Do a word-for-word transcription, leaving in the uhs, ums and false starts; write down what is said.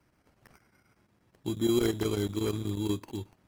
Убивай давай главную лодку.